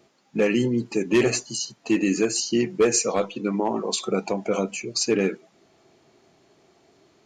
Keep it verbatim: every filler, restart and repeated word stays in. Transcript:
La limite d'élasticité des aciers baisse rapidement lorsque la température s'élève.